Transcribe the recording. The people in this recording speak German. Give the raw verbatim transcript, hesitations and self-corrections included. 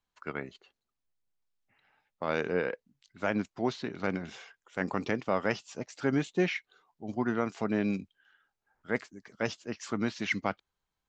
aufgeregt. Weil äh, seine Post, seine, sein Content war rechtsextremistisch und wurde dann von den rechts, rechtsextremistischen Parteien